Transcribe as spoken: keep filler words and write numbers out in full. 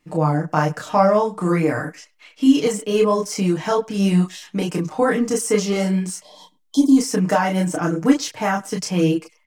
Jaguar by Carl Greer. He is able to help you make important decisions, give you some guidance on which path to take,